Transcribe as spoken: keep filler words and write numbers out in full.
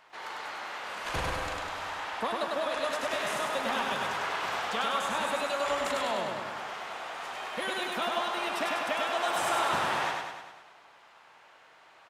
From the point, looks to make something happen. Dallas has it in their own zone. Here they come on the attack down the left side.